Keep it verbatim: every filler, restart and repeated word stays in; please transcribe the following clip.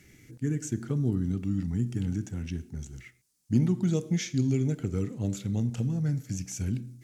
gerekse kamuoyuna duyurmayı genelde tercih etmezler. bin dokuz yüz altmış yıllarına kadar antrenman tamamen fiziksel,